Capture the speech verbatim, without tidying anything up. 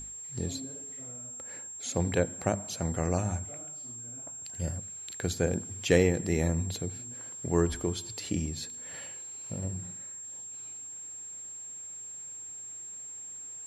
Yes. Somdet Prat Sangarat. Yeah, because the J at the ends of words goes to T's. Um,